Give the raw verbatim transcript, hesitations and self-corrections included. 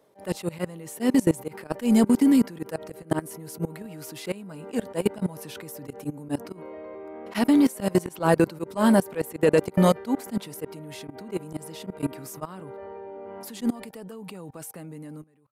Tačiau Heavenly Services dėka tai nebūtinai turi tapti finansiniu smūgiu jūsų šeimai ir taip emociškai sudėtingų metų. Heavenly Services laidotuvių planas prasideda tik nuo tūkstančio septynių šimtų devyniasdešimt penkių svarų. Sužinokite daugiau paskambinę numeriu.